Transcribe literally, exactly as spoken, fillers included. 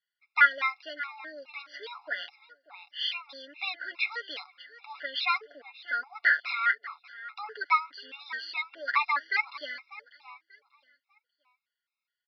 大量建筑物摧毁，市民被困车顶在山谷中打架，不当局已宣布三天。